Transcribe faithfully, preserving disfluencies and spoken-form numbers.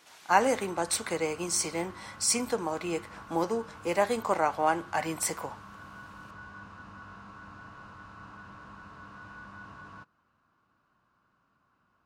Ahalegin batzuk ere egin ziren sintoma horiek modu eraginkorragoan arintzeko.